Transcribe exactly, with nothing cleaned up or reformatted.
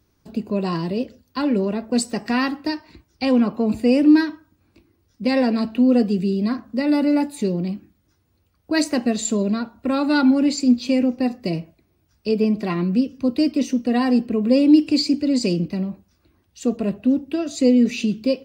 particolare, allora questa carta è una conferma della natura divina della relazione. Questa persona prova amore sincero per te ed entrambi potete superare i problemi che si presentano, soprattutto se riuscite